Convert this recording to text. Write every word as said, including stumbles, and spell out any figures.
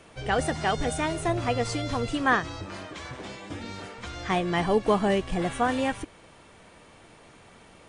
九十九 percent 身體嘅酸痛添啊！係咪好過去 California？